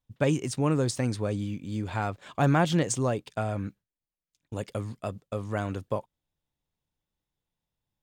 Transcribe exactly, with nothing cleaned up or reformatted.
it's one of those things where you you have. I imagine it's like um like a a, a round of box.